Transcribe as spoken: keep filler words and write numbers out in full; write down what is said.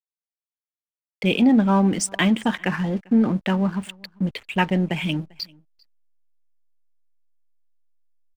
Der Innenraum ist einfach gehalten und dauerhaft mit Flaggen behängt.